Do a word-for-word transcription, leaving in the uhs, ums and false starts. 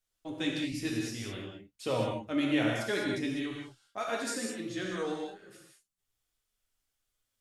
I don't think he's hit his ceiling. So, I mean, yeah, it's going to continue. I, I just think in general,